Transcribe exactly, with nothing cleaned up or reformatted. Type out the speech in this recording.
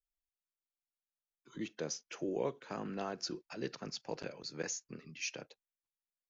Durch das Tor kamen nahezu alle Transporte aus Westen in die Stadt.